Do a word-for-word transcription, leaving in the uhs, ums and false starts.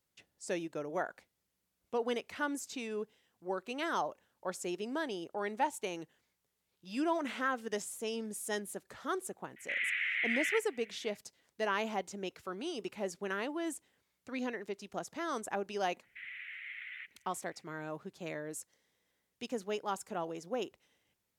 so you go to work. But when it comes to working out or saving money or investing, you don't have the same sense of consequences. And this was a big shift that I had to make for me, because when I was three hundred fifty plus pounds, I would be like, I'll start tomorrow. Who cares? Because weight loss could always wait.